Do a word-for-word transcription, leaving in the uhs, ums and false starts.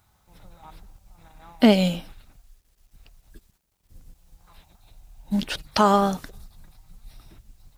저는 안 됐잖아요. 네. 어, 좋다.